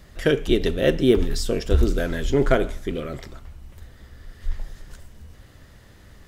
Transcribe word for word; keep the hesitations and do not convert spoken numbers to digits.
Kök yedi b diyebiliriz. Sonuçta hızla enerjinin kareköküyle orantılı.